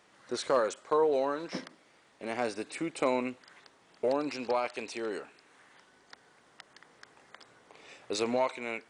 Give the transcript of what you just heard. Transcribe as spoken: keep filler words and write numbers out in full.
This car is pearl orange, and it has the two-tone orange and black interior. As I'm walking